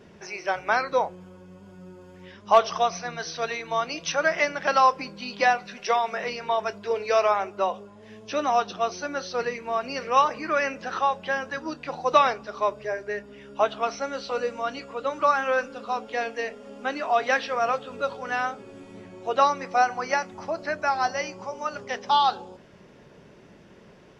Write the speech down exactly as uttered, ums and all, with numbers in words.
عزیزان مردم، حاج قاسم سلیمانی چرا انقلابی دیگر تو جامعه ما و دنیا را انداخت؟ چون حاج قاسم سلیمانی راهی رو انتخاب کرده بود که خدا انتخاب کرده. حاج قاسم سلیمانی کدوم راه رو انتخاب کرده؟ من این آیه‌ش رو براتون بخونم. خدا میفرماید کتب علیکم القتال،